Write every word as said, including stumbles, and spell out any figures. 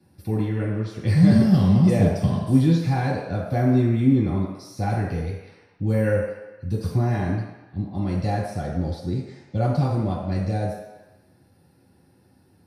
forty year anniversary. Wow, yeah. Tough. We just had a family reunion on Saturday where the clan, on my dad's side mostly, but I'm talking about my dad's